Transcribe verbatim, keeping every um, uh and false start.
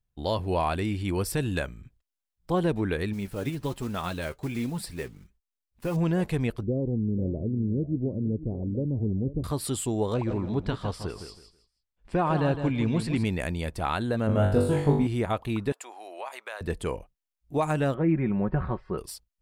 الله عليه وسلم: طلب العلم فريضة على كل مسلم، فهناك مقدار من العلم يجب أن يتعلمه المتخصص وغير المتخصص، فعلى كل مسلم أن يتعلم ما تصح به عقيدته وعبادته، وعلى غير المتخصص